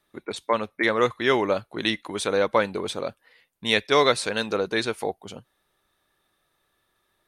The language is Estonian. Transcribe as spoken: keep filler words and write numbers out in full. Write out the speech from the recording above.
võttes pannud pigem rõhku jõule kui liikuvusele ja painduvusele, nii et joogas sain endale teise fookuse.